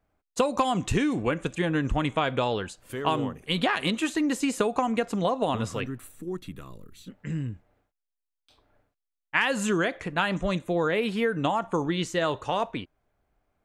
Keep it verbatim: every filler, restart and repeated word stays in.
SOCOM two went for three hundred twenty-five dollars. Fair um, warning. Yeah, interesting to see SOCOM get some love, honestly. one hundred forty dollars. Azuric nine point four A here, not for resale copy.